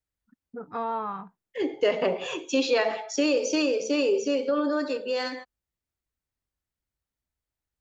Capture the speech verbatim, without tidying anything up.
哦。对，就是所以所以所以所以多伦多这边